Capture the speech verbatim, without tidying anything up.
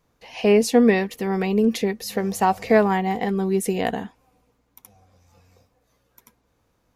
Hayes removed the remaining troops from South Carolina and Louisiana.